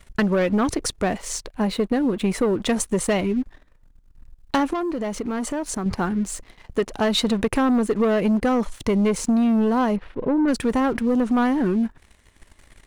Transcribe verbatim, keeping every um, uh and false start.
and were it not expressed, I should know what you thought just the same. I have wondered at it myself sometimes, that I should have become, as it were, engulfed in this new life, almost without will of my own.